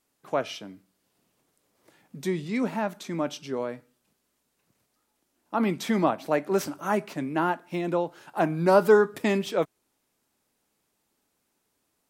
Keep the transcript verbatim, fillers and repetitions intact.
Question. Do you have too much joy? I mean, too much. Like, listen, I cannot handle another pinch of